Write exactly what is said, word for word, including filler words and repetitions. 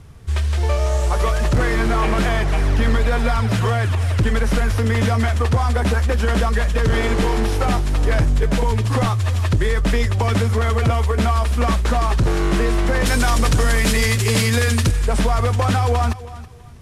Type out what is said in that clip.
I got the pain on my head, give me the lamb's bread. Give me the sense of me, I make the one go take the dread and get the real boom stop. Yeah, the boom crop. Be a big buzzers where we love with no flop car. This pain in my brain need healing. That's why we burn our one.